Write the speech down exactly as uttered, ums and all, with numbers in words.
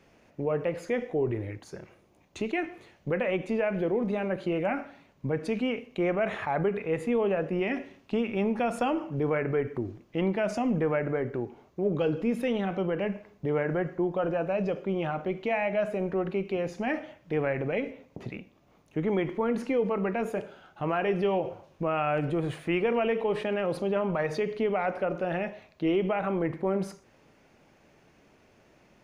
Vertex के coordinates हैं। ठीक है बेटा, एक चीज़ आप जरूर ध्यान रखिएगा, बच्चे की कई बार हैबिट ऐसी हो जाती है कि इनका सम डिवाइड बाई टू, इनका सम डिवाइड बाई टू, वो गलती से यहाँ पे बेटा डिवाइड बाई टू कर जाता है, जबकि यहाँ पे क्या आएगा सेंट्रोइड के केस में डिवाइड बाई थ्री, क्योंकि मिड पॉइंट्स के ऊपर बेटा हमारे जो जो फिगर वाले क्वेश्चन है उसमें जब हम बाइसेक्ट की बात करते हैं, कई बार हम मिड पॉइंट्स